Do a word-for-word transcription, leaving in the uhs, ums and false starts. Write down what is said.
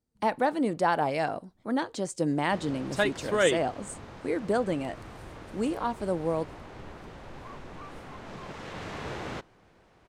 At Revenue dot io, we're not just imagining the Take future three. of sales. We're building it. We offer the world